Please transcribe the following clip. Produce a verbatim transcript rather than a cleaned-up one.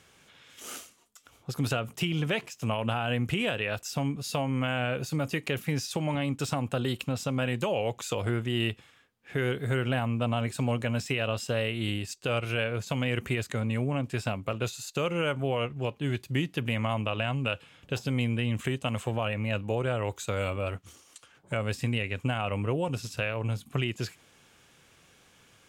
vad ska man säga, tillväxten av det här imperiet som, som, som jag tycker finns så många intressanta liknelser med idag också. Hur vi hur, hur länderna liksom organiserar sig i större, som Europeiska unionen till exempel. Desto större vår, vårt utbyte blir med andra länder, desto mindre inflytande får varje medborgare också över, över sin eget närområde så att säga. Och den politiska